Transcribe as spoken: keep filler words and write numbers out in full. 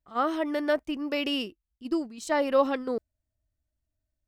ಆ ಹಣ್ಣನ್ನ ತಿನ್ಬೇಡಿ. ಇದು ವಿಷ ಇರೋ ಹಣ್ಣು!